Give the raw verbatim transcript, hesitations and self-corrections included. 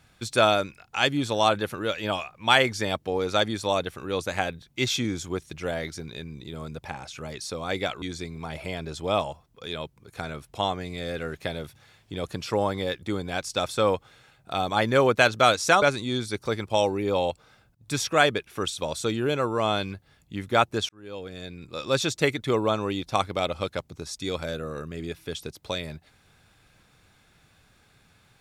Just um, I've used a lot of different reels. You know, my example is I've used a lot of different reels that had issues with the drags in, in you know in the past, right? So I got using my hand as well, you know, kind of palming it or kind of you know controlling it, doing that stuff. So um, I know what that's about. It sounds hasn't used a click and pawl reel. Describe it first of all. So you're in a run. You've got this reel in. Let's just take it to a run where you talk about a hookup with a steelhead or maybe a fish that's playing.